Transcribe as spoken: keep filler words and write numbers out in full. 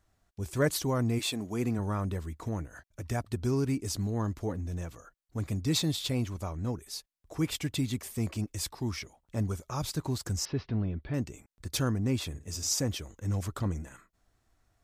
With threats to our nation waiting around every corner, adaptability is more important than ever. When conditions change without notice, quick strategic thinking is crucial. And with obstacles consistently impending, determination is essential in overcoming them.